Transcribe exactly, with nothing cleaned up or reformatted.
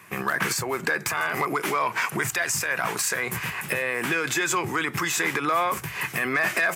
record. So with that time, with, well, with that said, I would say, uh, Lil Jizzle, really appreciate the love, and Matt F,